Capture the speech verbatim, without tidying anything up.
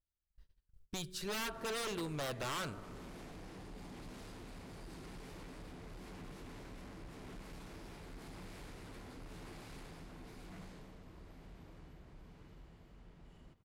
पिछला घरेलू मैदान